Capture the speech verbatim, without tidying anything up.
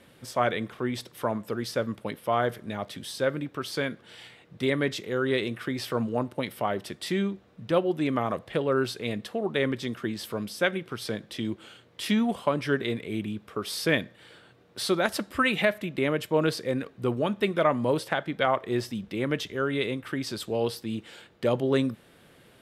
side increased from thirty-seven point five now to seventy percent. Damage area increased from one point five to two, doubled the amount of pillars, and total damage increased from seventy percent to two hundred eighty percent. So that's a pretty hefty damage bonus, and the one thing that I'm most happy about is the damage area increase as well as the doubling.